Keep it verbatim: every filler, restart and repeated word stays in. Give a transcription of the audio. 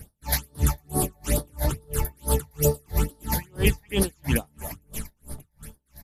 에이스피엔입니다.